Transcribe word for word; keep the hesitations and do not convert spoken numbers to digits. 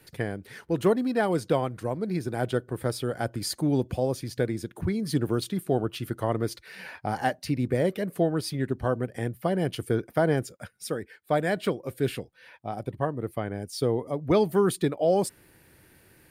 Can. Well, joining me now is Don Drummond. He's an adjunct professor at the School of Policy Studies at Queen's University, former chief economist uh, at T D Bank, and former senior department and financial finance, sorry, financial official uh, at the Department of Finance. So uh, well versed in all